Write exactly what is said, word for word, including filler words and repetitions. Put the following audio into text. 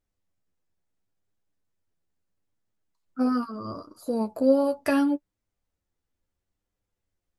呃，火锅干